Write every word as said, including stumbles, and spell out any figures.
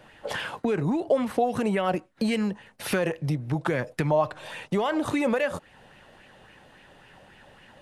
oor hoe om volgende jaar een vir die boeke te maak. Johan, goeiemiddag.